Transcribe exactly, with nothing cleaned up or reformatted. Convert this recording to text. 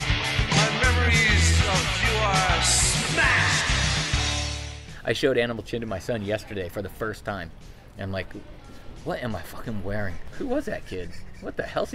I showed Animal Chin to my son yesterday for the first time. And I'm like, what am I fucking wearing? Who was that kid? What the hell?